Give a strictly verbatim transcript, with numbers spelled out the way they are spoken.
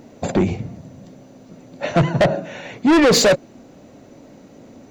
You're just such